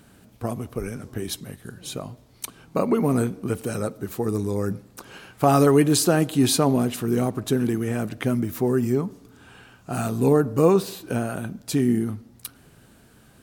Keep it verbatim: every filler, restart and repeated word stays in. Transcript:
Probably put in a pacemaker. So, but we want to lift that up before the Lord. Father, we just thank you so much for the opportunity we have to come before you. Uh, Lord, both uh, to